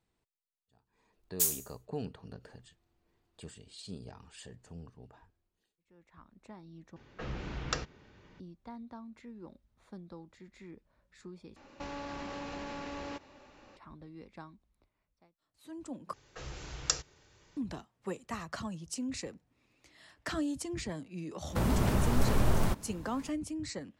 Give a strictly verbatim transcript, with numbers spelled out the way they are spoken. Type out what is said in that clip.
都有一个共同的特质，就是信仰始终如磐。这场战役中，以担当之勇、奋斗之志书写长的乐章，尊重的伟大抗疫精神。抗疫精神与红场精神、井冈山精神